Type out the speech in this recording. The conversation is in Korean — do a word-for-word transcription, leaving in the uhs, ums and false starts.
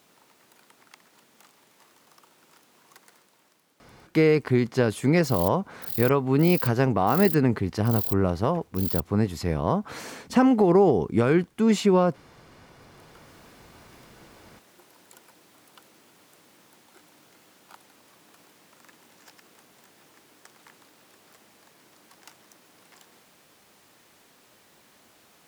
개 글자 중에서 여러분이 가장 마음에 드는 글자 하나 골라서 문자 보내주세요. 참고로 열두 시와